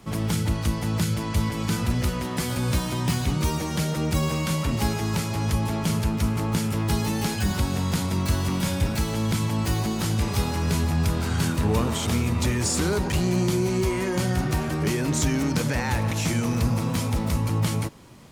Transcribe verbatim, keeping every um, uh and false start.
Watch me disappear into the vacuum.